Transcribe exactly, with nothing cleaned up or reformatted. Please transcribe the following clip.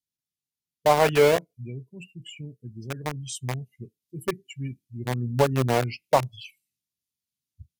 Par ailleurs, des reconstructions et des agrandissements furent effectués durant le Moyen Âge tardif.